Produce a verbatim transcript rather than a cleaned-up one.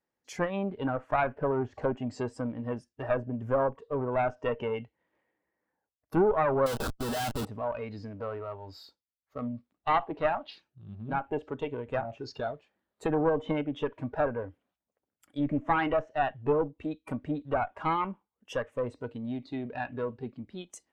Trained in our Five Pillars coaching system and has, has been developed over the last decade through our work with athletes of all ages and ability levels, from off the couch, mm-hmm. not this particular couch, not this couch, to the World Championship competitor. You can find us at build peak compete dot com. Check Facebook and YouTube at build peak compete.